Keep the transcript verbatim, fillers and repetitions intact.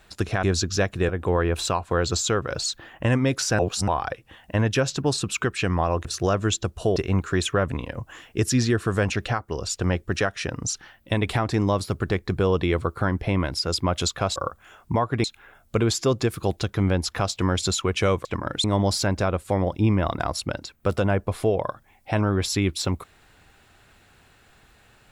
The gives executive category of software as a service, and it makes sense why. An adjustable subscription model gives levers to pull to increase revenue. It's easier for venture capitalists to make projections, and accounting loves the predictability of recurring payments as much as customer marketing. But it was still difficult to convince customers to switch over. Customers almost sent out a formal email announcement, but the night before, Henry received some